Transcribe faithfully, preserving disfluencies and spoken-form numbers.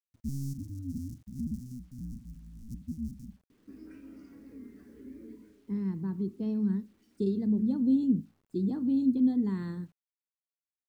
À, và Viettel hả? Chị là một giáo viên, chị giáo viên cho nên là